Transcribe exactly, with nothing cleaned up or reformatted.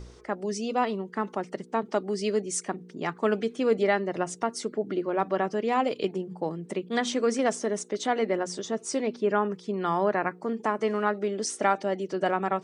abusiva in un campo altrettanto abusivo di Scampia, con l'obiettivo di renderla spazio pubblico laboratoriale ed incontri. Nasce così la storia speciale dell'associazione Chi Rom Chi No, ora raccontata in un albo illustrato edito dalla Marotta